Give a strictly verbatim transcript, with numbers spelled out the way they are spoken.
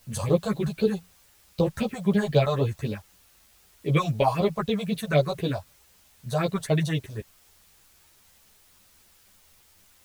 ଝରକା ଗୁଡ଼ିକରେ ତଥାପି ଗୁଡ଼ାଏ ଗାର ରହିଥିଲା ଏବଂ ବାହାର ପଟେ ବି କିଛି ଦାଗ ଥିଲା ଯାହାକୁ ଛାଡ଼ି ଯାଇଥିଲେ।